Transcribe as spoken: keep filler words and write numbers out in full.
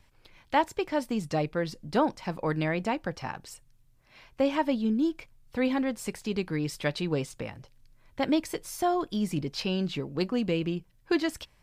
That's because these diapers don't have ordinary diaper tabs. They have a unique three hundred sixty degree stretchy waistband that makes it so easy to change your wiggly baby who just